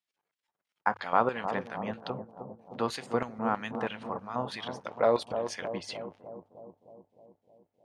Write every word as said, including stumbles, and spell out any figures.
Acabado el enfrentamiento, doce fueron nuevamente reformados y restaurados para el servicio.